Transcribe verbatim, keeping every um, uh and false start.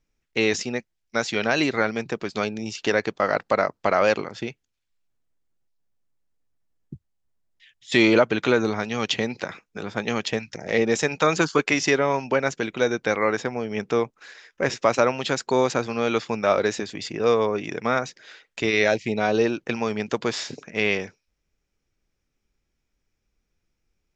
eh, cine nacional y realmente pues no hay ni siquiera que pagar para, para verlo, ¿sí? Sí, la película es de los años ochenta, de los años ochenta. En ese entonces fue que hicieron buenas películas de terror, ese movimiento, pues pasaron muchas cosas, uno de los fundadores se suicidó y demás, que al final el, el movimiento pues, eh,